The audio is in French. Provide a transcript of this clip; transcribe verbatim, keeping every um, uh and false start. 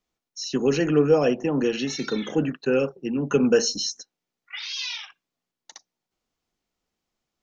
Si Roger Glover a été engagé, c'est comme producteur et non comme bassiste.